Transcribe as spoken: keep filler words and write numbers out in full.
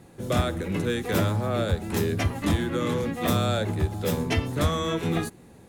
Back and take a hike. If you don't like it, don't come to